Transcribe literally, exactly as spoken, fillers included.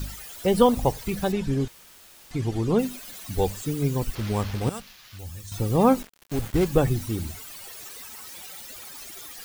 এজন শক্তিশালী বিৰোধী হ'বলৈ বক্সিং ৰিঙত সোমোৱাৰ সময়ত মহেশ্বৰৰ উদ্বেগ বাঢ়িছিল।